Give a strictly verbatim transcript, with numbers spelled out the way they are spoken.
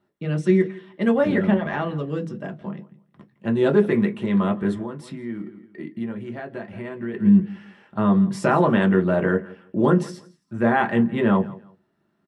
You know, so you're in a way you're Yeah. kind of out of the woods at that point. And the other thing that came up is once you, you know, he had that handwritten um, salamander letter. Once that, and you know,